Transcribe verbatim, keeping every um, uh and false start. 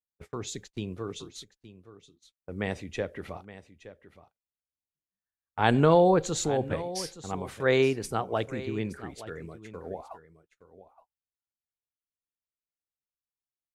the first sixteen verses, sixteen verses of Matthew chapter five. Matthew chapter five. I know it's a slow pace, it's a and slow I'm afraid pace. it's not I'm likely to increase likely very much for a while.